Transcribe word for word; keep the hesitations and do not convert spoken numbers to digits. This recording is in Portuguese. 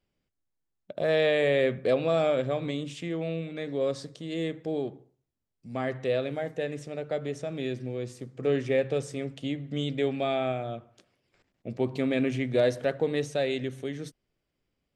É, é uma realmente um negócio que, pô, martela e martela em cima da cabeça mesmo. Esse projeto, assim, o que me deu uma um pouquinho menos de gás para começar ele foi